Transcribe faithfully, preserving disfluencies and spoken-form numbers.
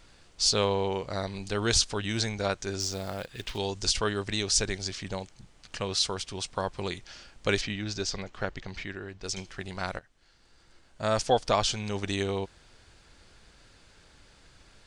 So um, the risk for using that is uh, it will destroy your video settings if you don't close Source Tools properly. But if you use this on a crappy computer, it doesn't really matter. Uh, fourth option, no video.